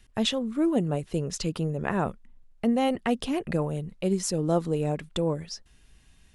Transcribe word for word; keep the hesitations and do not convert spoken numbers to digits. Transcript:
I shall ruin my things taking them out, and then I can't go in, it is so lovely out of doors.